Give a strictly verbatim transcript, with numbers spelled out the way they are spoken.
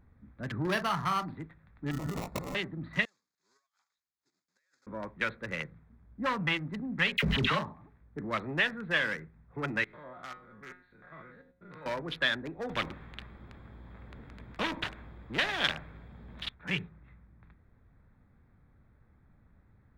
But whoever harms it will destroy themselves. Walk just ahead. Your men didn't break the door. It wasn't necessary. When they saw the door was standing open. Oh, yeah. Strange.